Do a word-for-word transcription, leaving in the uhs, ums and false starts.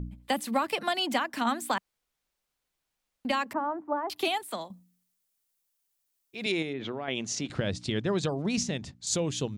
That's rocketmoney.com slash dot com slash cancel. It is Ryan Seacrest here. There was a recent social